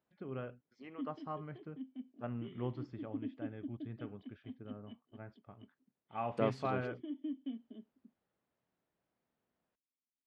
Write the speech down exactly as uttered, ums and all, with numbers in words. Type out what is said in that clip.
oder sie nur das haben möchte, dann lohnt es sich auch nicht, eine gute Hintergrundgeschichte da noch reinzupacken. Aber auf Da jeden hast du recht. Fall